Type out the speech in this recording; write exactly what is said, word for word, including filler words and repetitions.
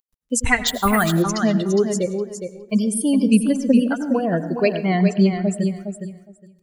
His patched eye was turned towards it, and he seemed to be blissfully unaware of the great man's near presence.